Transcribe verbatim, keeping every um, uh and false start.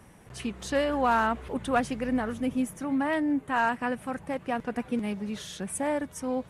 Ćwiczyła, uczyła się gry na różnych instrumentach, ale fortepian to takie najbliższe sercu.